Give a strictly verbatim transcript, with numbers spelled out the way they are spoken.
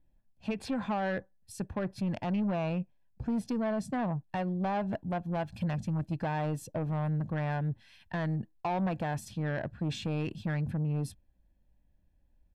hits your heart, supports you in any way, please do let us know. I love, love, love connecting with you guys over on the gram, and all my guests here appreciate hearing from you.